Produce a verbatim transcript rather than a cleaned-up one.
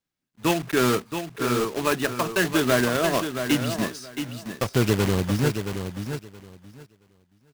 Donc, euh, donc euh, on va dire partage de valeurs et business. Et business. Partage de valeurs et business.